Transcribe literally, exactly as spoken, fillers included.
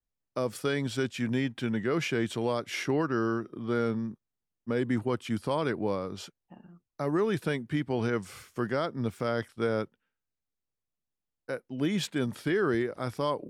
of things that you need to negotiate is a lot shorter than maybe what you thought it was. Yeah. I really think people have forgotten the fact that, at least in theory, I thought